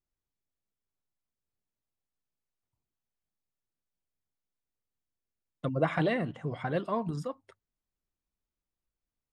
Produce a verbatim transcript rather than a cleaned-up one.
طب ما ده حلال، هو حلال اه بالظبط.